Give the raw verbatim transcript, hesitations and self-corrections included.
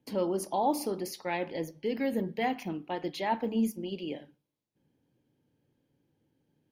Naito was also described as bigger than Beckham by the Japanese media.